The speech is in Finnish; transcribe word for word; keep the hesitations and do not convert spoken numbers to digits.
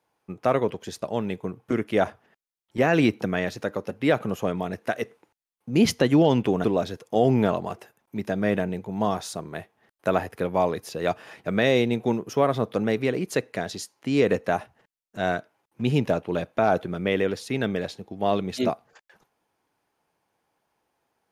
tarkoituksista on niin kuin pyrkiä jäljittämään ja sitä kautta diagnosoimaan, että, että mistä juontuu tällaiset ongelmat, mitä meidän niin kuin maassamme tällä hetkellä vallitsee. Ja, ja me ei, niin kuin suoraan sanottuna, me ei vielä itsekään siis tiedetä, ää, mihin tämä tulee päätymään. Meillä ei ole siinä mielessä niin kuin valmista